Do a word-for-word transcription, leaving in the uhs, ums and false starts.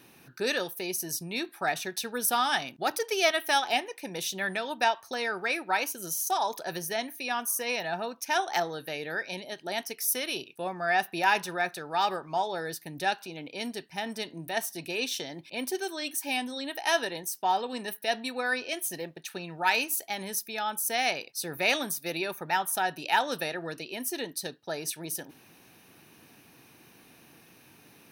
Goodell faces new pressure to resign. What did the N F L and the commissioner know about player Ray Rice's assault of his then-fiancée in a hotel elevator in Atlantic City? Former F B I Director Robert Mueller is conducting an independent investigation into the league's handling of evidence following the February incident between Rice and his fiancée. Surveillance video from outside the elevator where the incident took place recently